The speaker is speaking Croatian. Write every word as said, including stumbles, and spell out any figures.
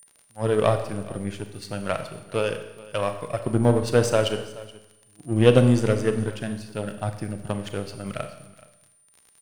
moraju aktivno promišljati o svojim razvoju. To je, evo, ako, ako bi mogao sve sažeti u jedan izraz, jednu rečenicu, to je aktivno promišljaju o svojim razvoju.